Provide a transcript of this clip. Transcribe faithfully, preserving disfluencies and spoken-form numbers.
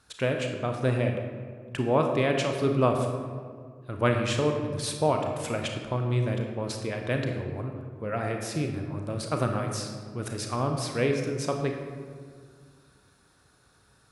stretched above their head, toward the edge of the bluff, and when he showed me the spot, it flashed upon me that it was the identical one where I had seen him on those other nights, with his arms raised in supplication.